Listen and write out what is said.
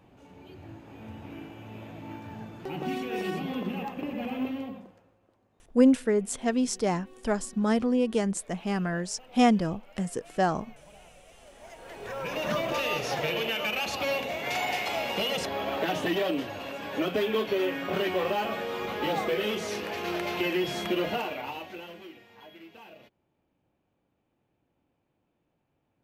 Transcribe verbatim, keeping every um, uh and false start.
Winfried's heavy staff thrust mightily against the hammer's handle as it fell. Castellón, no tengo que recordar y os tenéis que destrozar.